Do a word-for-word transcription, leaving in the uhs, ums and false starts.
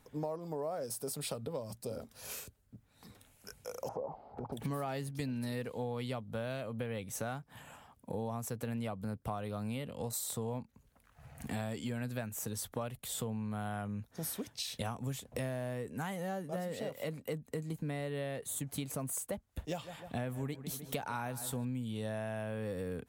Marlon Moraes, det som skjedde var at altså, Moraes begynner å jabbe og bevege seg, og han setter den jabben et par ganger, og så uh, gjør han et venstrespark som uh, Sånn switch? Ja, hvor, uh, nei, det er, det er et, et, et litt mer uh, subtilt sånn step, ja. uh, hvor det ikke er så mye uh,